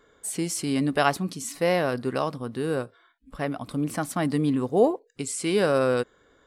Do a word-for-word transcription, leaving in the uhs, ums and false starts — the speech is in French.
C'est, c'est une opération qui se fait de l'ordre de près entre mille cinq cents et deux mille euros. Et c'est euh,